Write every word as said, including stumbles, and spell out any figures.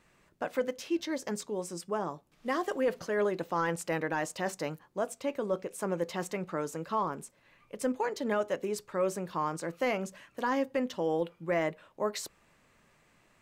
but for the teachers and schools as well. Now that we have clearly defined standardized testing, let's take a look at some of the testing pros and cons. It's important to note that these pros and cons are things that I have been told, read, or experienced